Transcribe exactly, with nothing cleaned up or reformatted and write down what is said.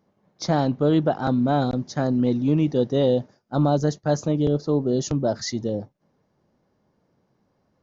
چند باری به عمه‌ام چند میلیونی داده اما ازش پس نگرفته و بهشون بخشیده.